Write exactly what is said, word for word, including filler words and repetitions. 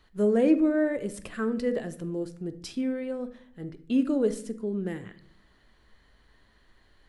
The laborer is counted as the most material and egoistical man.